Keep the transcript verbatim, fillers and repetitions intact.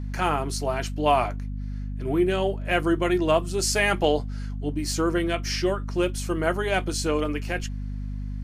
com slash blog. And we know everybody loves a sample. We'll be serving up short clips from every episode on the Catch